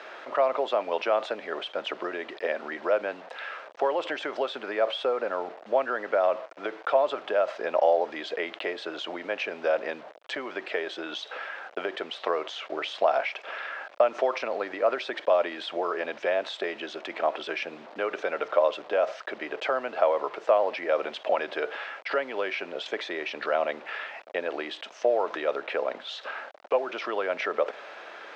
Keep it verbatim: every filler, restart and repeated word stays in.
From Chronicles, I'm Will Johnson, here with Spencer Brudig and Reed Redman. For listeners who have listened to the episode and are wondering about the cause of death in all of these eight cases, we mentioned that in two of the cases, the victims' throats were slashed. Unfortunately, the other six bodies were in advanced stages of decomposition. No definitive cause of death could be determined. However, pathology evidence pointed to strangulation, asphyxiation, drowning in at least four of the other killings. But we're just really unsure about the